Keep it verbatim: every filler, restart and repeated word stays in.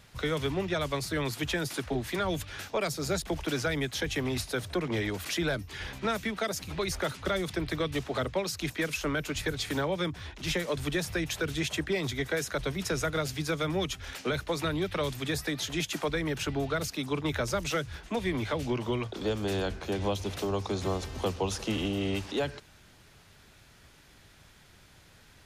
Hokejowy mundial awansują zwycięzcy półfinałów oraz zespół, który zajmie trzecie miejsce w turnieju w Chile. Na piłkarskich boiskach kraju w tym tygodniu Puchar Polski. W pierwszym meczu ćwierćfinałowym dzisiaj o dwudziestej czterdzieści pięć G K S Katowice zagra z Widzewem Łódź. Lech Poznań jutro o dwudziestej trzydzieści podejmie przy bułgarskiej Górnika Zabrze, mówi Michał Gurgul. Wiemy, jak, jak ważny w tym roku jest dla nas Puchar Polski i jak